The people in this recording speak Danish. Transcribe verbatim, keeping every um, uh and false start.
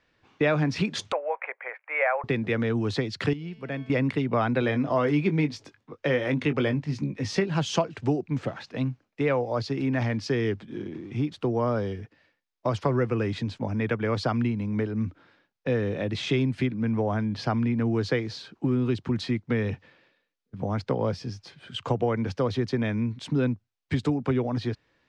Det er jo hans helt store kæphest. Det er jo den der med U S A's krige, hvordan de angriber andre lande, og ikke mindst øh, angriber lande, de sådan, selv har solgt våben først. Ikke? Det er jo også en af hans øh, helt store, øh, også fra Revelations, hvor han netop laver sammenligning mellem, øh, er det Shane-filmen, hvor han sammenligner U S A's udenrigspolitik med, hvor han står og cowboyen, der står og siger til en anden, smider en pistol på jorden og siger,